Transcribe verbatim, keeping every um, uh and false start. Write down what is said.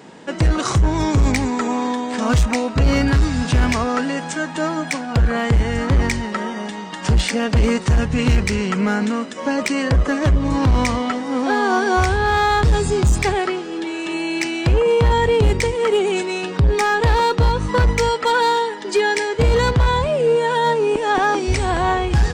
دلخون کاش ببینم جمال تو دوباره، تو شبیه طبیبی منو بدیل درمان. عزیزترینی یاری درینی مرا با خود ببر جانو دل من.